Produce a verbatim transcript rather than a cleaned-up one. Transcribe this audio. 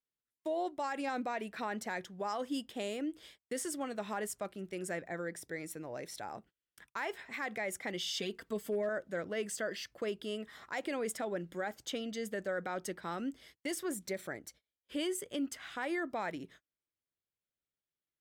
full body on body contact while he came. This is one of the hottest fucking things I've ever experienced in the lifestyle. I've had guys kind of shake before, their legs start sh- quaking. I can always tell when breath changes that they're about to come. This was different. His entire body